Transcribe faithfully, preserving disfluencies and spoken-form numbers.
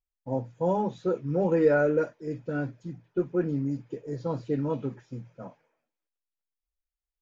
En France, Montréal est un type toponymique essentiellement occitan.